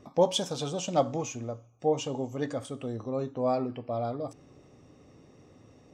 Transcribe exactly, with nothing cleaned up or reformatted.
Απόψε θα σας δώσω ένα μπούσουλα πώς εγώ βρήκα αυτό το υγρό ή το άλλο ή το παράλληλο.